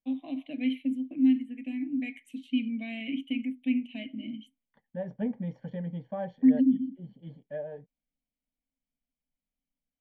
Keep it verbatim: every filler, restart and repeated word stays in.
auch oft, aber ich versuche immer diese Gedanken wegzuschieben, weil ich denke, es bringt halt nichts. Nein, es bringt nichts, verstehe mich nicht falsch. Mhm. Ich, ich, ich, äh,